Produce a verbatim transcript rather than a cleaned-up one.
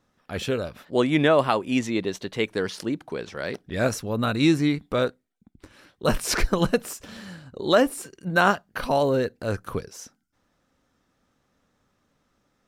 I should have. Well, you know how easy it is to take their sleep quiz, right? Yes. Well, not easy, but let's let's let's not call it a quiz.